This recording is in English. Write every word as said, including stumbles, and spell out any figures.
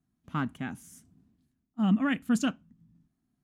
podcasts. Um, all right, first up.